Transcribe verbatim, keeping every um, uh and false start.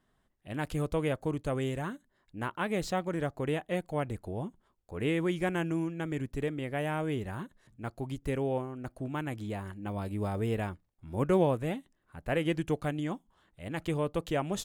ena kĩhoto gĩa kũruta wĩra na agecagũrĩra kũrĩa ekwandĩkwo, kũrĩ wĩigananu na mĩrutĩre mĩega ya wĩra na kũgitĩrwo na kumanagia na wagi wa wĩra. Mũndũ wothe hatarĩ gĩthutũkanio ena kĩhoto kĩa